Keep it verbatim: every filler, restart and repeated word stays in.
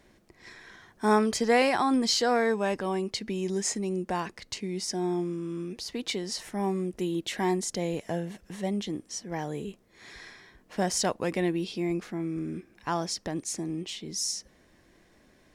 Um, today on the show, we're going to be listening back to some speeches from the Trans Day of Vengeance rally. First up, we're going to be hearing from Alice Benson. She's